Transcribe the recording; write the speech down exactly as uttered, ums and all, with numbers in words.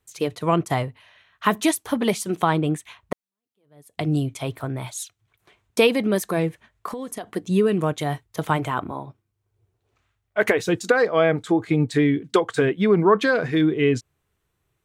University of Toronto, have just published some findings that give us a new take on this. David Musgrove caught up with Ewan Rodger to find out more. Okay, so today I am talking to Doctor Ewan Rodger, who is